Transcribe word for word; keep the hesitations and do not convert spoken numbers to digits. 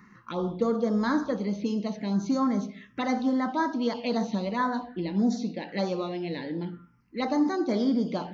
autor de más de trescientas canciones, para quien la patria era sagrada y la música la llevaba en el alma. La cantante lírica